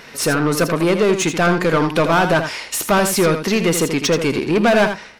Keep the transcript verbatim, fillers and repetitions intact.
Zapovjedajući tankerom Tovada spasio trideset četiri ribara,